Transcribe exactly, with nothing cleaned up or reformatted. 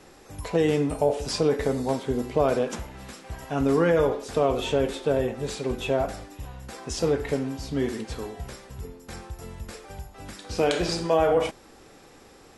clean off the silicone once we've applied it. And the real star of the show today, this little chap, the silicone smoothing tool. So this is my wash